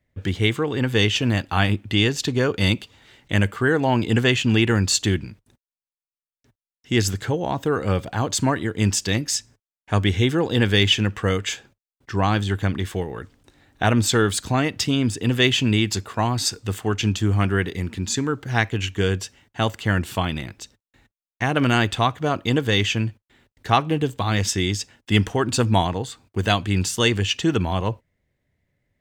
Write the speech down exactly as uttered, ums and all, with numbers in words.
behavioral innovation at Ideas to Go, Incorporated, and a career-long innovation leader and student. He is the co-author of Outsmart Your Instincts, How Behavioral Innovation Approach Drives Your Company Forward. Adam serves client teams' innovation needs across the Fortune two hundred in consumer packaged goods, healthcare, and finance. Adam and I talk about innovation, cognitive biases, the importance of models without being slavish to the model,